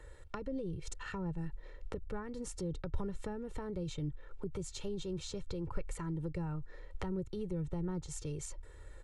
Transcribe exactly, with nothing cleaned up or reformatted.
I believed, however, that Brandon stood upon a firmer foundation with this changing, shifting quicksand of a girl than with either of their majesties.